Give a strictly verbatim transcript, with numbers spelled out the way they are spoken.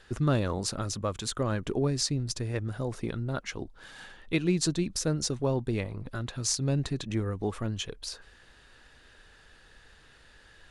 with males, as above described, always seems to him healthy and natural. It leads a deep sense of well-being and has cemented durable friendships.